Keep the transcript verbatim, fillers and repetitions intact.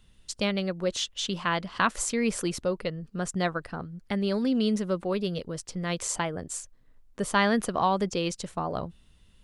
understanding of which she had half seriously spoken must never come, and the only means of avoiding it was tonight's silence, the silence of all the days to follow.